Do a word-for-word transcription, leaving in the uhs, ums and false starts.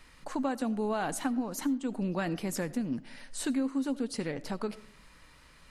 쿠바 정부와 상호 상주 공관 개설 등 수교 후속 조치를 적극